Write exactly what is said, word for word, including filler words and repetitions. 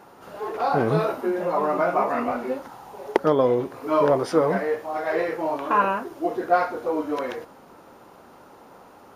Mm-hmm. Hello. No, you on the show? I got headphones on. Huh? What your doctor told you?